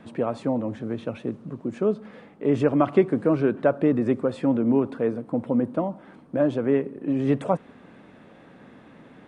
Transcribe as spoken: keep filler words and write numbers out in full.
inspiration, donc je vais chercher beaucoup de choses. Et j'ai remarqué que quand je tapais des équations de mots très compromettants, ben j'avais, j'ai trois...